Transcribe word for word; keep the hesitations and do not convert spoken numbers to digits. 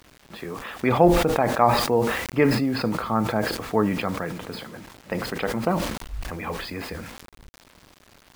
to. We hope that that gospel gives you some context before you jump right into the sermon. Thanks for checking us out, and we hope to see you soon.